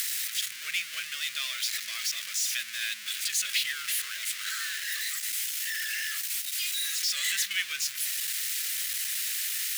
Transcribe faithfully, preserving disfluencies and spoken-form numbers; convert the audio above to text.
twenty-one million dollars at the box office and then disappeared forever. So this movie was